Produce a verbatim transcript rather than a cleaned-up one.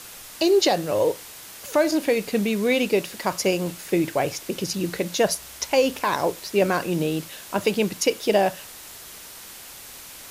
In general, frozen food can be really good for cutting food waste because you can just take out the amount you need. I'm thinking in particular